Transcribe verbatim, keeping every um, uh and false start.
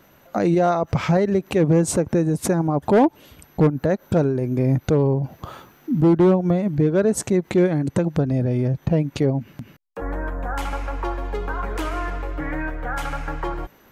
या आप हाई लिख के भेज सकते हैं, जिससे हम आपको कांटेक्ट कर लेंगे। तो वीडियो में बगैर स्किप किए एंड तक बने रहिए। Thank you.